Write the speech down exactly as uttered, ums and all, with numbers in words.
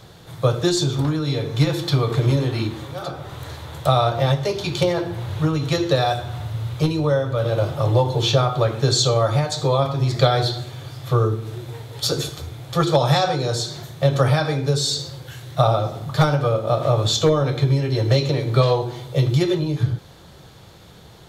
But this is really a gift to a community. Uh, and I think you can't really get that anywhere but at a, a local shop like this. So our hats go off to these guys for, first of all, having us, and for having this uh, kind of a, of a store in a community and making it go, and giving you